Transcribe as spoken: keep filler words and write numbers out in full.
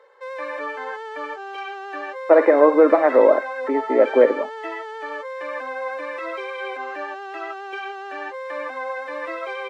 Para que no los vuelvan a robar. Sí, estoy de acuerdo.